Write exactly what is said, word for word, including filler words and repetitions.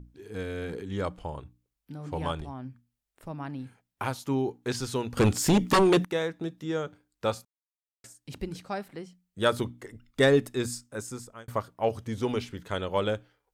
äh, Liaporn. No for money. For money. Hast du, ist es so ein Prinzipding mit Geld mit dir, dass ich bin nicht käuflich? Ja, so Geld ist, es ist einfach, auch die Summe spielt keine Rolle.